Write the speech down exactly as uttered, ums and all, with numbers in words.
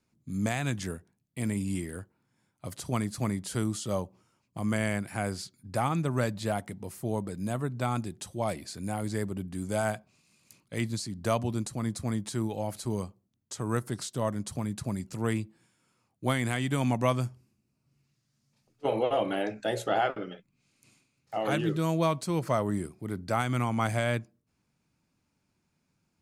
manager in a year of twenty twenty-two. So my man has donned the red jacket before, but never donned it twice. And now he's able to do that. Agency doubled in twenty twenty-two, off to a terrific start in twenty twenty-three. Wayne, how you doing, my brother? Doing well, man. Thanks for having me. How are I'd you? Be doing well, too, if I were you. With a diamond on my head.